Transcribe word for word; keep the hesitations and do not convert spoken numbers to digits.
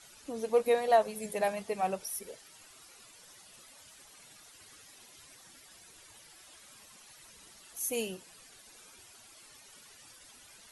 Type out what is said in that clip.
No sé por qué me la vi, sinceramente, mala opción. Sí,